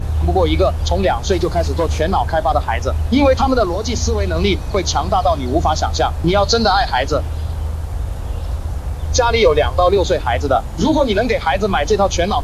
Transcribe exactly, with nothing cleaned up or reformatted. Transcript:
不过一个从两岁就开始做全脑开发的孩子，因为他们的逻辑思维能力会强大到你无法想象。你要真的爱孩子，家里有两到六岁孩子的，如果你能给孩子买这套全脑